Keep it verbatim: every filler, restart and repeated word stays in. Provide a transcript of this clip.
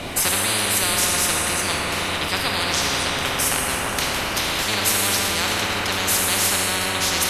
Srbiji za osobe s autizmom i kakav oni žive zapravo sada. Vi nam se možete javiti putem es em es-a na nula šest